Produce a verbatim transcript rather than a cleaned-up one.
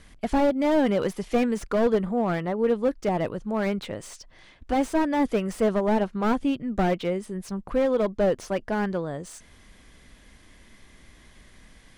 If I had known it was the famous Golden Horn, I would have looked at it with more interest, but I saw nothing save a lot of moth-eaten barges and some queer little boats like gondolas.